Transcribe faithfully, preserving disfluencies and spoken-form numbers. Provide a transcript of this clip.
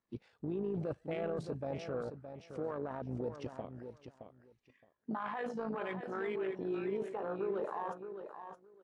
We need the Thanos adventure for Aladdin with Jafar. My husband would agree with you. He's got a really awesome